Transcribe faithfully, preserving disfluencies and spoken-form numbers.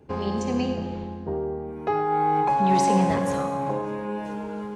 Mean to me? And you were singing that song.